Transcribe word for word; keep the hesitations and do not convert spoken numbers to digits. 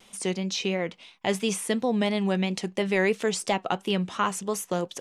stood and cheered as these simple men and women took the very first step up the impossible slopes